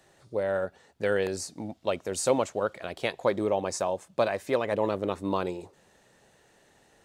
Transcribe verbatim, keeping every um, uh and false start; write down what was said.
where there is, like, there's so much work and I can't quite do it all myself, but I feel like I don't have enough money.